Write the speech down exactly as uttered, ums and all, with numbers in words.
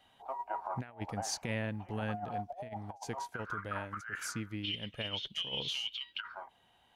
Now we can scan, blend, and ping the six filter bands with C V and panel controls.